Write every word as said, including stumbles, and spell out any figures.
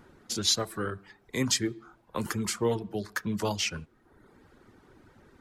to suffer into uncontrollable convulsion.